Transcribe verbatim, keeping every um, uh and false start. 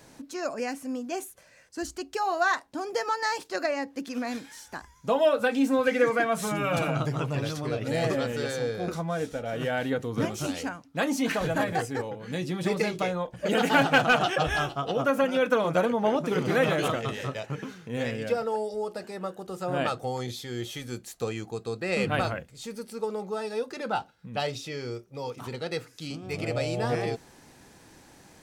中お休みです。そして今日はとんでもない人がやってきました。どうもザキースの尾関でございます。とんでもない人がね、そこを構えたらいやありがとうございます。何しに来たの？何しに来たのじゃないですよね、事務所の先輩のいや太田さんに言われたら誰も守ってくれてないじゃないですか。いやいやいやいや一応あの大竹誠さんは、はい、まあ今週手術ということで、はいまあはい、手術後の具合が良ければ、うん、来週のいずれかで復帰できればいいなという。